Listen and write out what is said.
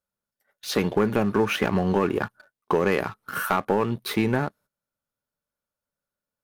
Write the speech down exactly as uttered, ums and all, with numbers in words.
Se encuentra en Rusia, Mongolia, Corea, Japón, China